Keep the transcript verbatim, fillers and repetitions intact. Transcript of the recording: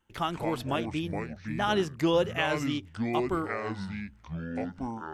Concourse, Concourse might be, might be not as good not as the as good upper. As the upper